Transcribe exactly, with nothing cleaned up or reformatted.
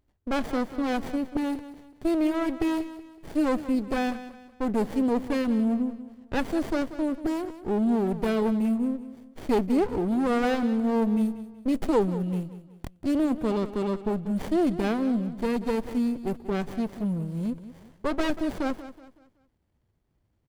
bá sọ fún asín pé kí ni ó dé tí o fi da odò tí mo fẹ́ mu rú, asín sọ fún un pé òun ò da omi rú, ṣèbí òun rọra mu omi ní tòun ni. Inú tọ̀lọ̀tọ̀lọ̀ kò dùn sí ìdáhùn jẹ́jẹ́ tí epo asín fún un yìí. Ó bá tún sọ